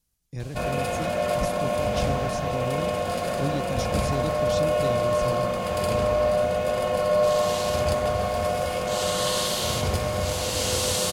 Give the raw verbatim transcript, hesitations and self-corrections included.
erreferentzia asko pertsio bezala horiek askoz ere presentea bezala.